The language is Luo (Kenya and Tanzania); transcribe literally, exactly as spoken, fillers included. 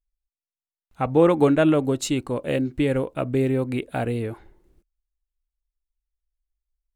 Aboro go ndalo gochiko en piero abiriyo gi ariyo.